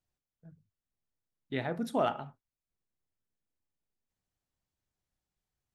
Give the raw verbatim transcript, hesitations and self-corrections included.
也还不错啦。